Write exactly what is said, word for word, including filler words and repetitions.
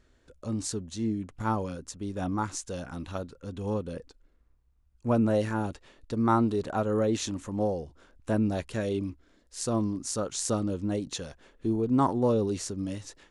unsubdued power to be their master and had adored it. When they had demanded adoration from all, then there came some such son of nature who would not loyally submit